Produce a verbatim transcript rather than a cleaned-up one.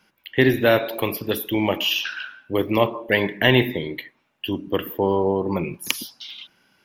Here is that considers too much, will not bring anything to performance.